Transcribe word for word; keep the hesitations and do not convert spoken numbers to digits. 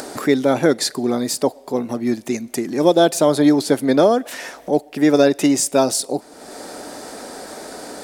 Skilda högskolan i Stockholm har bjudit in till. Jag var där tillsammans med Josef Minör och vi var där i tisdags och